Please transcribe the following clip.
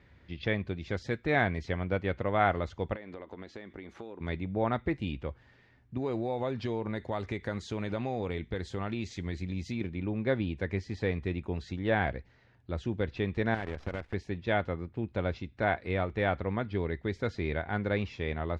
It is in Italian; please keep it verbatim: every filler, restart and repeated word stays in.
centodiciassette anni, siamo andati a trovarla scoprendola come sempre in forma e di buon appetito. Due uova al giorno e qualche canzone d'amore, il personalissimo elisir di lunga vita che si sente di consigliare. La supercentenaria sarà festeggiata da tutta la città e al Teatro Maggiore questa sera andrà in scena la